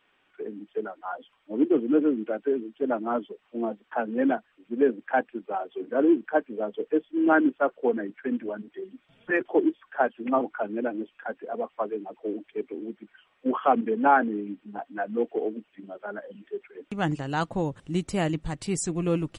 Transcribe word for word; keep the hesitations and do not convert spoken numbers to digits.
engitshela ngazo. Ngoba into zilezi ezintathu ezitshela ngazo ungazikhangela zile zikhathi zazo, njalo izikhathi zazo esincane sakhona yi-twenty-one days. Sekho isikhathi nxa ukhangela ngesikhathi abafake ngakho ukhetho ukuthi uhambelane nalokho okudingakala emthethweni. Ibandla lakho lithe aliphathisi kulolu